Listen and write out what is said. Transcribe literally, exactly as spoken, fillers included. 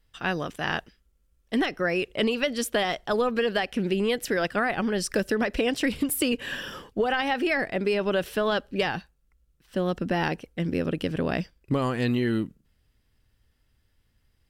I love that. Isn't that great? And even just that, a little bit of that convenience where you're like, all right, I'm going to just go through my pantry and see what I have here and be able to fill up, yeah, fill up a bag and be able to give it away. Well, and you,